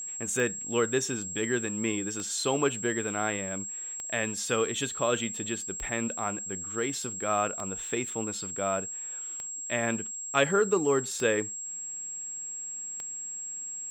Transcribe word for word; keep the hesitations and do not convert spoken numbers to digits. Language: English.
and said, Lord, this is bigger than me. This is so much bigger than I am. And so it's just caused you to just depend on the grace of God, on the faithfulness of God. And I heard the Lord say,